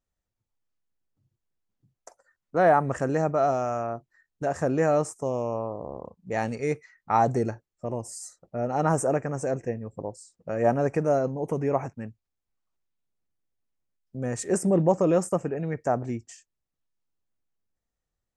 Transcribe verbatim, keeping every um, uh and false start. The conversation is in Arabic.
لا يا عم خليها بقى. لا خليها يا اسطى. يعني ايه؟ عادلة خلاص. انا أنا هسألك انا سؤال تاني وخلاص، يعني انا كده النقطة دي راحت مني. ماشي، اسم البطل يا اسطى في الانمي بتاع بليتش.